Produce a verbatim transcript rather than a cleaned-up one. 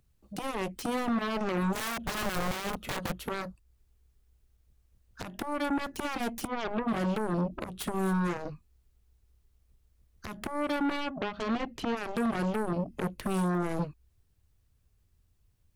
Gere tie malo nyan ano chwaka chwak. Ature matiere tie lumalum ochunyo. Ature ma bakane tie lumalum otwinyo.